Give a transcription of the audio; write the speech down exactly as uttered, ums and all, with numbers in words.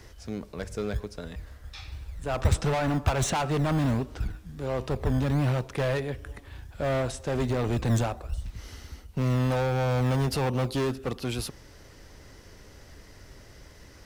Jsem lehce znechucený. Zápas trval jenom padesát jedna minut. Bylo to poměrně hladké. Jak uh, jste viděl vy ten zápas? No, není co hodnotit, protože